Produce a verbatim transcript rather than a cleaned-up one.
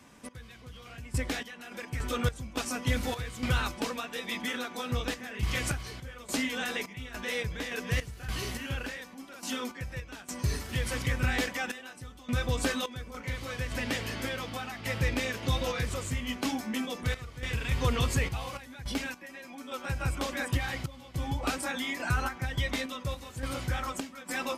Los pendejos lloran y se callan al ver que esto no es un pasatiempo, es una forma de vivir la cual no deja riqueza, pero sí la alegría de ver de esta y la reputación que te das. Piensas que traer cadenas y autos nuevos es lo mejor que puedes tener, pero para qué tener todo eso si ni tú mismo pero te reconoce. Ahora imagínate en el mundo tantas copias que hay como tú al salir a la calle viendo todos esos carros influenciados